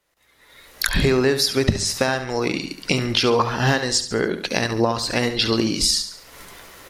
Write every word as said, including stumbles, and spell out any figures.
He lives with his family in Johannesburg and Los Angeles.